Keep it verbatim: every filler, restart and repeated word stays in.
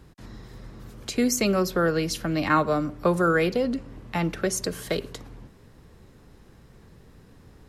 Two singles were released from the album, "Overrated" and "Twist of Fate".